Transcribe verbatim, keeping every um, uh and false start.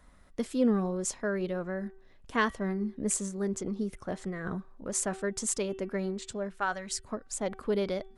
The funeral was hurried over. Catherine, Missus Linton Heathcliff now, was suffered to stay at the Grange till her father's corpse had quitted it.